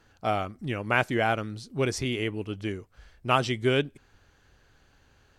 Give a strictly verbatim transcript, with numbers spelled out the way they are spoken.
Um, you know, Matthew Adams, what is he able to do? Najee Good,